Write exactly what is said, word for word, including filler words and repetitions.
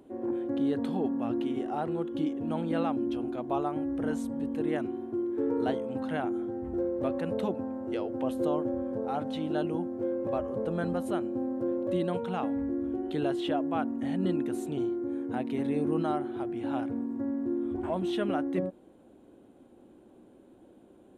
ki tho ba ki arngot ki nong yalam jongka balang Presbyterian lai umkra bakan thop ya pastor Archie lalu bat utamen basan ti nong klau kilas syabat henin kesni hake rirunar habihar om syam latib